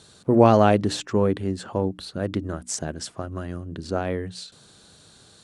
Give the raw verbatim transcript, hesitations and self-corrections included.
For while I destroyed his hopes, I did not satisfy my own desires.